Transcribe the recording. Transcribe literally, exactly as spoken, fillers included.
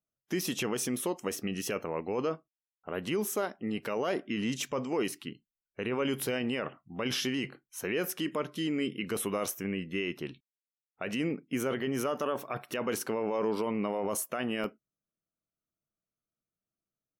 тысяча восемьсот восьмидесятого года родился Николай Ильич Подвойский, революционер, большевик, советский партийный и государственный деятель. Один из организаторов Октябрьского вооруженного восстания